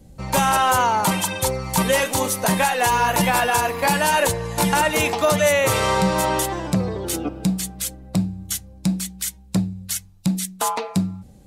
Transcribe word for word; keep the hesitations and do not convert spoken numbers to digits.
Le gusta calar, calar, calar al hijo de...